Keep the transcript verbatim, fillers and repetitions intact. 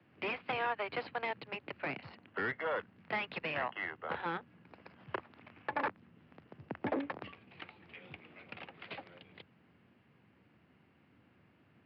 Yes, they are. They just went out to meet the press. Very good. Thank you, Bill. Thank you, bye. Uh-huh.